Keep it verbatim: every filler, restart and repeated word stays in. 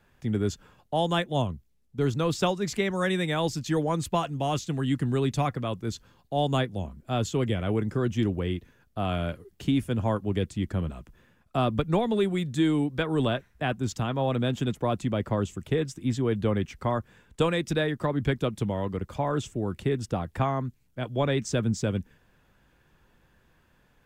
to this all night long. There's no Celtics game or anything else. It's your one spot in Boston where you can really talk about this all night long. Uh, so, again, I would encourage you to wait. Uh, Keefe and Hart will get to you coming up. Uh, but normally we do Bet Roulette at this time. I want to mention it's brought to you by Cars for Kids, the easy way to donate your car. Donate today. Your car will be picked up tomorrow. Go to cars for kids dot com at one eight seven seven